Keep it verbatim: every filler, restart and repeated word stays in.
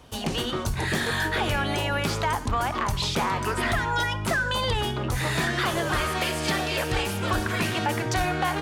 I only wish that boy I've shagged was hung like Tommy Lee. I'm a MySpace junkie, a Facebook freak. If I could turn back